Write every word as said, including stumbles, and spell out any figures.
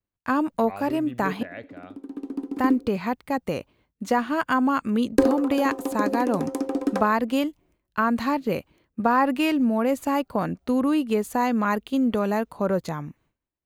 ᱟᱢ ᱚᱠᱟᱨᱮᱢ ᱛᱟᱦᱮᱸᱱ ᱪᱮᱛᱟᱱ ᱴᱮᱦᱟᱴ ᱠᱟᱛᱮ ᱡᱟᱦᱟᱸ ᱟᱢᱟᱜ ᱢᱤᱫᱫᱷᱚᱢ ᱨᱮᱭᱟᱜ ᱥᱟᱜᱟᱲᱚᱢ ᱵᱟᱨᱜᱮᱞ ᱟᱫᱷᱟᱨ ᱨᱮ ᱵᱟᱨᱜᱮᱞ ᱢᱚᱲᱮ ᱥᱟᱭ ᱠᱷᱚᱱ ᱛᱩᱨᱩᱭ ᱜᱮᱥᱟᱭ ᱢᱟᱨᱠᱤᱱ ᱰᱚᱞᱟᱨ ᱠᱷᱚᱨᱚᱪ ᱟᱢ ᱾